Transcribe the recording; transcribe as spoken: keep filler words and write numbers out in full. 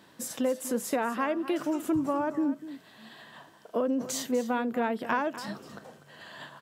ist letztes Jahr heimgerufen worden und wir waren gleich alt.